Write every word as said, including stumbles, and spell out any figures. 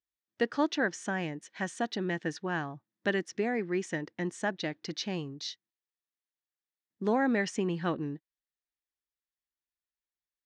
The culture of science has such a myth as well, but it's very recent and subject to change. Laura Mersini Houghton.